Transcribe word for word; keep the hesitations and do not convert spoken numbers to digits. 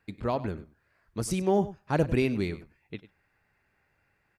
Big problem. Massimo had a brainwave. It